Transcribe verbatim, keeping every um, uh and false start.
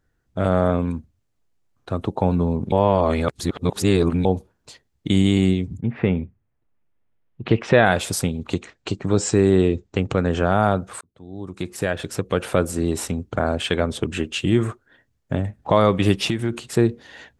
tanto como morrem, no selo, e, enfim, o que que você acha, assim, o que, que que que você tem planejado para o futuro, o que que você acha que você pode fazer, assim, para chegar no seu objetivo, né? Qual é o objetivo e o que que você